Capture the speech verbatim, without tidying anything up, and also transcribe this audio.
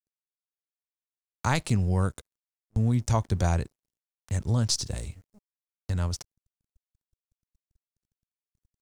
I can work, when we talked about it at lunch today, and I was